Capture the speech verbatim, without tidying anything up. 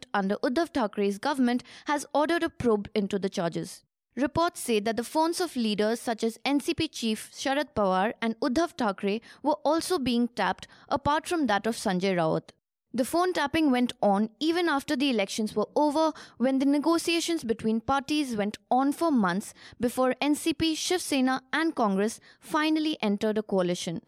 under Uddhav Thackeray's government has ordered a probe into the charges. Reports say that the phones of leaders such as N C P chief Sharad Pawar and Uddhav Thackeray were also being tapped apart from that of Sanjay Raut. The phone tapping went on even after the elections were over, when the negotiations between parties went on for months before N C P, Shiv Sena and Congress finally entered a coalition.